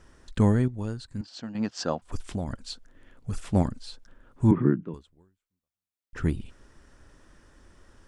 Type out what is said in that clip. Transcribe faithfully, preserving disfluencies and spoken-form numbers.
Dore was concerning itself with Florence, with Florence, who heard those words from the tree.